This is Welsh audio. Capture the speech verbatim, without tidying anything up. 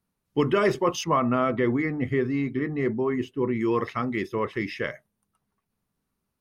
Bwdhaeth Botswana, gewyn heddiw glyn nebwy storïwr Llangeitho Lleisiau.